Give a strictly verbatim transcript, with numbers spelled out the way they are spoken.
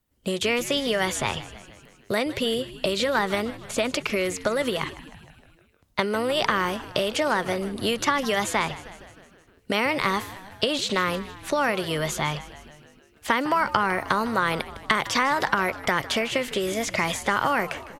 New Jersey, U S A. Lynn P., age eleven, Santa Cruz, Bolivia. Emily I., age eleven, Utah, U S A. Marin F., age nine, Florida, U S A. Find more art online at child art dot church of jesus christ dot org.